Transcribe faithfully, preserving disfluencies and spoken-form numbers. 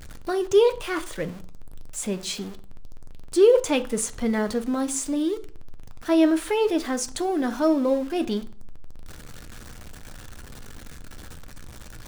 "My dear Catherine," said she, "do you take this pin out of my sleeve? I am afraid it has torn a hole already."